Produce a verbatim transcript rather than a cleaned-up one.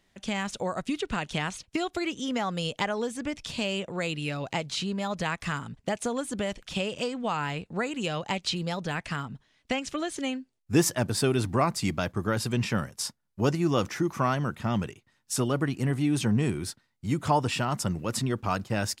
podcast or a future podcast, feel free to email me at elizabeth k radio at gmail dot com. That's Elizabeth, K A Y, radio at gmail dot com. Thanks for listening. This episode is brought to you by Progressive Insurance. Whether you love true crime or comedy, celebrity interviews or news, you call the shots on what's in your podcast